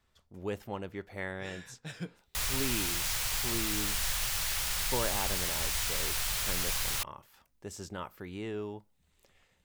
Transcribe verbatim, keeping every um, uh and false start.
with one of your parents. Please, please, for Adam and I's sake, turn this one off. This is not for you.